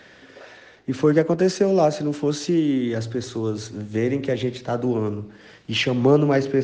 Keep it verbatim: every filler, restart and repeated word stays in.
E foi o que aconteceu lá. Se não fosse as pessoas verem que a gente está doando e chamando mais pessoas,